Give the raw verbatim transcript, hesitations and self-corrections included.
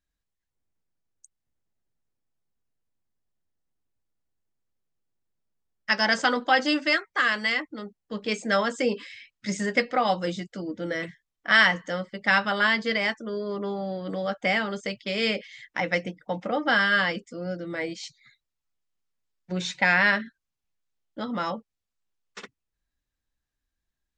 Agora só não pode inventar, né? Não- Porque senão, assim, precisa ter provas de tudo, né? Ah, então eu ficava lá direto no, no, no hotel, não sei o quê. Aí vai ter que comprovar e tudo, mas buscar, normal.